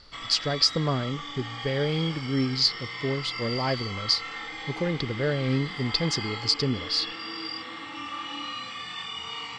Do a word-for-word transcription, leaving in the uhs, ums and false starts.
It strikes the mind with varying degrees of force or liveliness according to the varying intensity of the stimulus.